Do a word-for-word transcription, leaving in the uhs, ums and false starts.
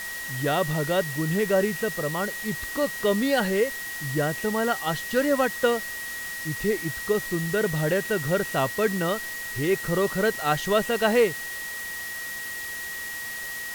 या भागात गुन्हेगारीचं प्रमाण इतकं कमी आहे याचं मला आश्चर्य वाटतं. इथे इतकं सुंदर भाड्याचं घर सापडणं हे खरोखरच आश्वासक आहे.